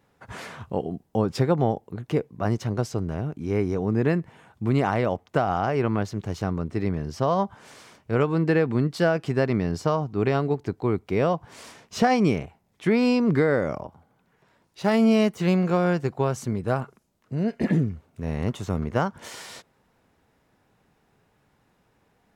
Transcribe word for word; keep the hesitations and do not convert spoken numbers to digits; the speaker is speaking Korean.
어, 어, 제가 뭐, 그렇게 많이 잠갔었나요? 예, 예. 오늘은 문이 아예 없다. 이런 말씀 다시 한번 드리면서, 여러분들의 문자 기다리면서 노래 한 곡 듣고 올게요. 샤이니의 Dream Girl. 샤이니의 Dream Girl 듣고 왔습니다. 네, 죄송합니다.